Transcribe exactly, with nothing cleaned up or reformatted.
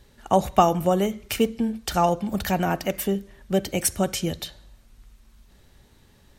Auch Baumwolle, Quitten, Trauben und Granatäpfel wird exportiert.